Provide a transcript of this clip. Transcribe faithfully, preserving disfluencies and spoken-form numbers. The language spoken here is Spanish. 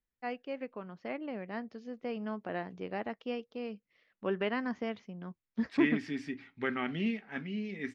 hay que reconocerle, ¿verdad? Entonces, de ahí no, para llegar aquí hay que volver a nacer, si no. Sí, sí, sí. Bueno, a mí, a mí,